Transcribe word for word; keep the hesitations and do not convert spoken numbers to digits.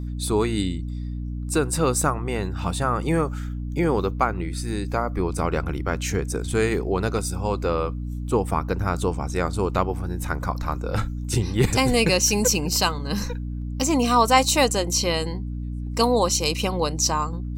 所以政策上面好像因为因为我的伴侣是大概比我早两个礼拜确诊，所以我那个时候的做法跟他的做法是一样，所以我大部分是参考他的经验。在那个心情上呢，而且你还有在确诊前跟我写一篇文章，